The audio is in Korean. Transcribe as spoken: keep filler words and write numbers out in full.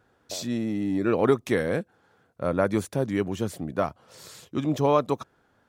씨를 어렵게 라디오 스타디오에 모셨습니다. 요즘 저와 또